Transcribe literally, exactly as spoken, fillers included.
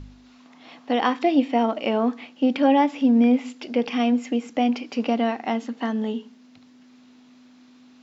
But after he fell ill, he told us he missed the times we spent together as a family.